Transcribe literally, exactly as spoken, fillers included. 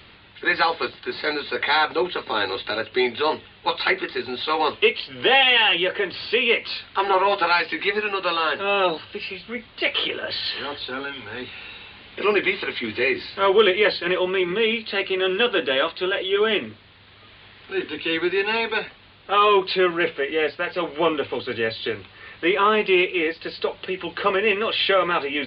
It is Alfred to send us a card notifying us that it's been done, what type it is and so on. It's there, you can see it. I'm not authorised to give it another line. Oh, this is ridiculous. You're not selling me. It'll only be for a few days. Oh, will it? Yes, and it'll mean me taking another day off to let you in. Leave the key with your neighbour. Oh, terrific. Yes, that's a wonderful suggestion. The idea is to stop people coming in, not show them how to use